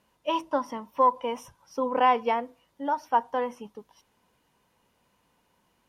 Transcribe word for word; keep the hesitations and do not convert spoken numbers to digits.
Estos enfoques subrayan los factores institucionales